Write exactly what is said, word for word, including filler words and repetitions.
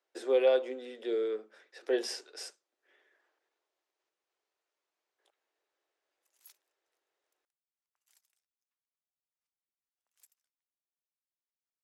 Voilà, d'une île de qui s'appelle S S